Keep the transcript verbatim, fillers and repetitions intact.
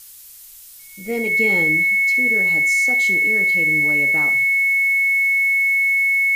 Then again, Tudor had such an irritating way about him.